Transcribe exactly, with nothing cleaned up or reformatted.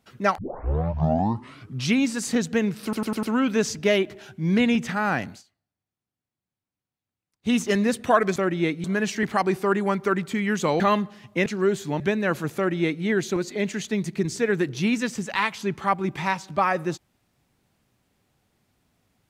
Now, Jesus has been th through this gate many times. He's in this part of his thirty-eight years ministry, probably thirty-one, thirty-two years old, come in Jerusalem, been there for thirty-eight years. So it's interesting to consider that Jesus has actually probably passed by this